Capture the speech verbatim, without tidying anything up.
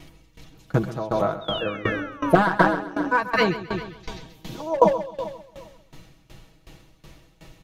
Couldn't tell that. That, that, that thing! Oh.